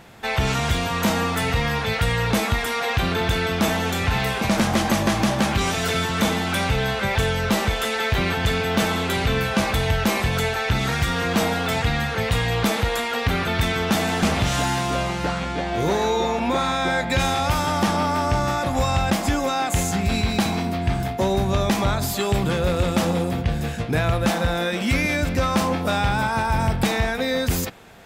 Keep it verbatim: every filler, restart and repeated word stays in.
Now that a year's gone by,